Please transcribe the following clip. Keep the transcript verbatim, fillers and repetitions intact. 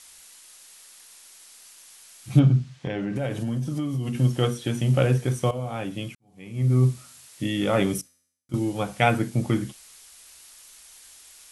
É verdade, muitos dos últimos que eu assisti assim parece que é só, ai, gente morrendo e, ai, um, uma casa com coisa